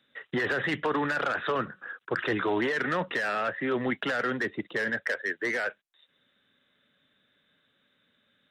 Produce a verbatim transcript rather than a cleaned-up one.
Y es así por una razón, porque el gobierno, que ha sido muy claro en decir que hay una escasez de gas,